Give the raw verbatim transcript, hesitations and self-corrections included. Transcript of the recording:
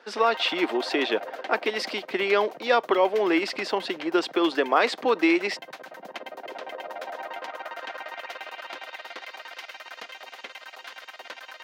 legislativo, ou seja, aqueles que criam e aprovam leis que são seguidas pelos demais poderes